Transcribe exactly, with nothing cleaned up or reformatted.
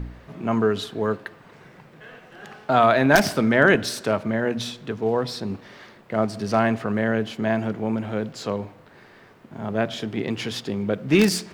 numbers work. Uh, and that's the marriage stuff, marriage, divorce, and God's design for marriage, manhood, womanhood. So uh, that should be interesting. But these